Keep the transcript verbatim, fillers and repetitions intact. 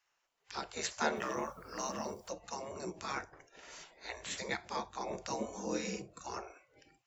Pakistan lorong tukong import and Singapore kong tung hui kon